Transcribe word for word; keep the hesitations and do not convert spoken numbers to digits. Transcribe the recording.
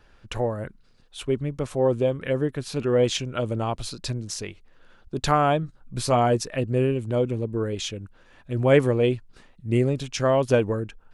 torrent, sweeping before them every consideration of an opposite tendency. The time, besides, admitted of no deliberation, and Waverley, kneeling to Charles Edward,